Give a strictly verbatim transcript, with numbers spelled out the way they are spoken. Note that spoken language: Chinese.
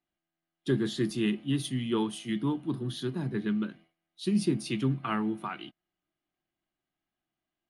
这个世界也许有许多不同时代的人们，深陷其中而无法离。